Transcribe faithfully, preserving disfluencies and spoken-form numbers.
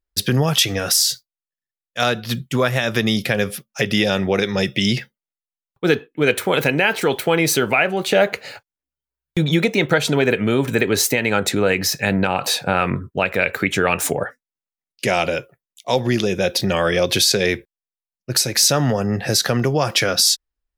has been watching us. Uh, do, do I have any kind of idea on what it might be? With a with a tw- with a natural twenty survival check, you, you get the impression the way that it moved that it was standing on two legs and not um, like a creature on four. Got it. I'll relay that to Nari. I'll just say, looks like someone has come to watch us.